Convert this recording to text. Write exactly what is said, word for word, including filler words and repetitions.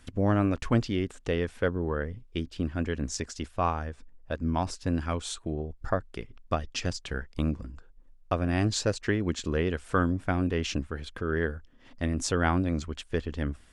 Born on the twenty-eighth day of February, eighteen sixty-five, at Mostyn House School, Parkgate, by Chester, England. Of an ancestry which laid a firm foundation for his career, and in surroundings which fitted him